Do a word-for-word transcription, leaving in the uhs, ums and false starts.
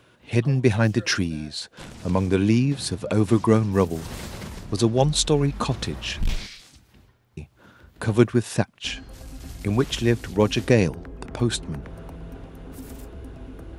Hidden behind the trees, among the leaves of overgrown rubble, was a one-storey cottage covered with thatch, in which lived Roger Gale, the postman.